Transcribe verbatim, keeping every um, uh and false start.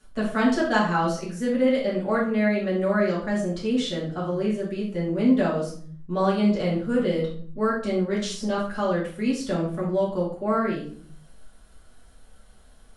The front of the house exhibited an ordinary manorial presentation of Elizabethan windows, mullioned and hooded, worked in rich snuff-colored freestone from local quarry.